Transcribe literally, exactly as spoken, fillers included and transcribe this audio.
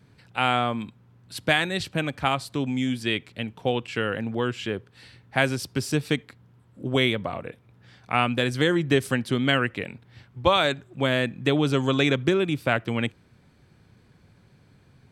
um, Spanish Pentecostal music and culture and worship has a specific way about it um, that is very different to American. But when there was a relatability factor when it